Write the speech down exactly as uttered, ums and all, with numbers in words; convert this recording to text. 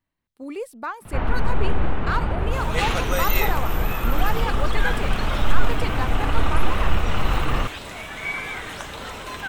Police ᱵᱟᱝ ᱥᱮᱴᱮᱨᱚᱜ ᱫᱷᱟᱹᱵᱤᱡ ᱟᱢ ᱩᱱᱤᱭᱟᱜ ᱚᱡᱮ ᱵᱟᱢ ᱠᱚᱨᱟᱣᱟ, ᱱᱚᱣᱟ ᱨᱮᱭᱟᱜ ᱚᱡᱮ ᱫᱚ ᱪᱮᱫ? ᱟᱢ ᱫᱚ ᱪᱮᱫ ᱰᱟᱠᱛᱟᱨ ᱫᱚ ᱵᱟᱝ ᱠᱟᱱᱟ?